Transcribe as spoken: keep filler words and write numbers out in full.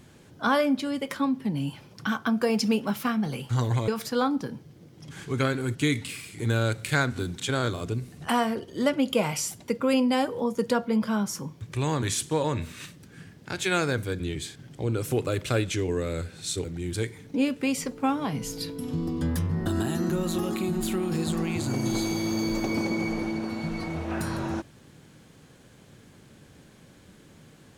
I'll enjoy the company. I- I'm going to meet my family. All right. You're off to London? We're going to a gig in uh, Camden. Do you know London? Uh, let me guess. The Green Note or the Dublin Castle? Blimey, spot on. How do you know them venues? I wouldn't have thought they played your uh, sort of music. You'd be surprised. A man goes looking through his reasons.